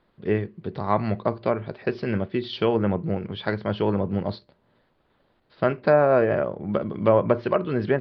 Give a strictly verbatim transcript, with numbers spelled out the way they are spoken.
بايه بتعمق اكتر، هتحس ان مفيش شغل مضمون، مفيش حاجه اسمها شغل مضمون اصلا. فانت ب- ب- بس برضو نسبيا